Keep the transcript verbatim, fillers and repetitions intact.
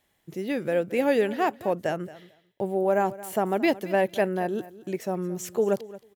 intervjuer. Och det har ju den här podden och vårat samarbete verkligen liksom skolat